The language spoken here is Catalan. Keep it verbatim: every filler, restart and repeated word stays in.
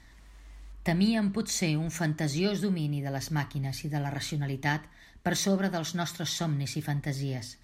Temíem potser un fantasiós domini de les màquines i de la racionalitat per sobre dels nostres somnis i fantasies.